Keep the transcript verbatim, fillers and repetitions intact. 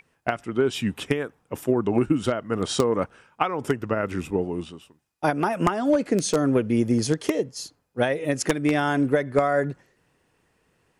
after this, you can't afford to lose at Minnesota. I don't think the Badgers will lose this one. All right, my, my only concern would be these are kids, right? And it's going to be on Greg Gard.